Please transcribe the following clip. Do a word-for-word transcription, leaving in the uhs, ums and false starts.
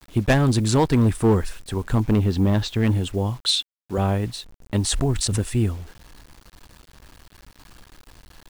He bounds exultingly forth to accompany his master in his walks, rides, and sports of the field.